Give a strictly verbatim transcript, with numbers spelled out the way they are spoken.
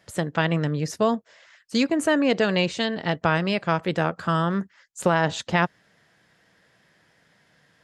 and finding them useful. So you can send me a donation at buymeacoffee.com slash cap.